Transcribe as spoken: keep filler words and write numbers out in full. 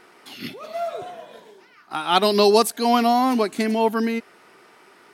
I don't know what's going on, what came over me.